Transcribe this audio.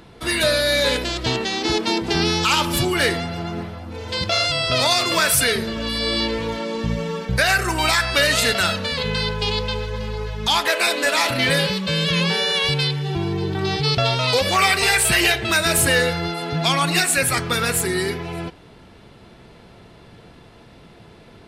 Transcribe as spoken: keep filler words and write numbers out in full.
Afule. Orwese. Erura pejena. Ogena merarire. Okolonie se yek mevese. Olonie se sak mevese.